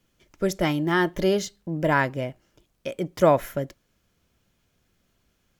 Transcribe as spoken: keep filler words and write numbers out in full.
Depois tem na A três Braga, Trofa.